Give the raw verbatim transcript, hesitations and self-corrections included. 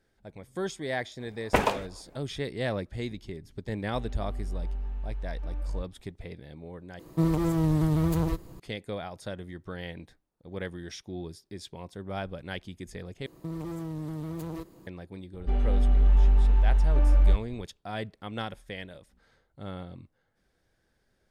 Like my first reaction to this was, oh shit, yeah, like pay the kids. But then now the talk is like, like that, like clubs could pay them, or night. You can't go outside of your brand, or whatever your school is, is sponsored by, but Nike could say like, hey, and like when you go to the pros, so that's how it's going, which I, I'm not a fan of. Um,